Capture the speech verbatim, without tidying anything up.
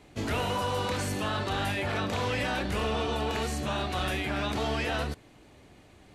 Gospa majka moja, gospa majka moja.